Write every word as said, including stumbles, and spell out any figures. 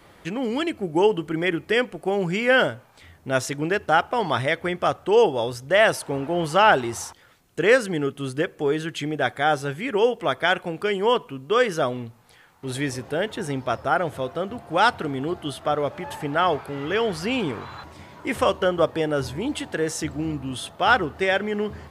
No único gol do primeiro tempo com o Rian. Na segunda etapa, o Marreco empatou aos dez com o Gonzalez. Três minutos depois, o time da casa virou o placar com Canhoto, dois a um. Os visitantes empataram faltando quatro minutos para o apito final com Leãozinho. E faltando apenas vinte e três segundos para o término,